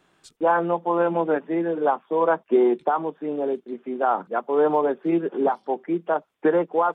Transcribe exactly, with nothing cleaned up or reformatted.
Ya no podemos decir las horas que estamos sin electricidad, ya podemos decir las poquitas tres, cuatro